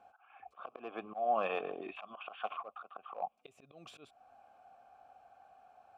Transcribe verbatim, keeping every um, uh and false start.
très bel événement et, et ça marche à chaque fois très très fort. Et c'est donc ce